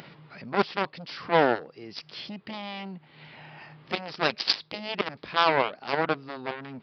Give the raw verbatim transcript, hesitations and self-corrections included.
Emotional control is keeping things like speed and power out of the learning